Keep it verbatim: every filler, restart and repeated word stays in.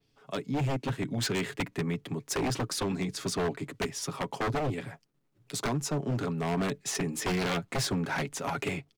Eine einheitliche Ausrichtung, damit man die Seesler Gesundheitsversorgung besser koordinieren kann. Das Ganze unter dem Namen Sensera Gesundheits A G.